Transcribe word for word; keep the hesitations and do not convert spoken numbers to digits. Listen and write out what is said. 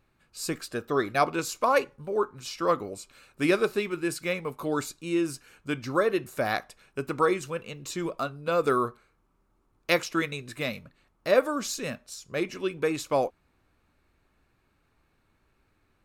six to three. Now, despite Morton's struggles, the other theme of this game, of course, is the dreaded fact that the Braves went into another extra innings game. Ever since Major League Baseball